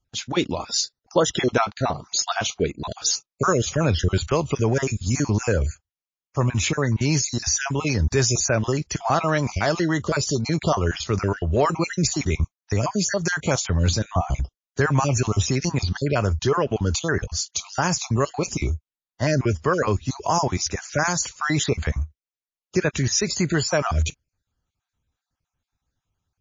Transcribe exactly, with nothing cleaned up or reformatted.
weight loss. plushcare.com slash weight loss. Burroughs Furniture is built for the way you live. From ensuring easy assembly and disassembly to honoring highly requested new colors for their award-winning seating, they always have their customers in mind. Their modular seating is made out of durable materials to last and grow with you. And with Burrow, you always get fast, free shipping. Get up to sixty percent off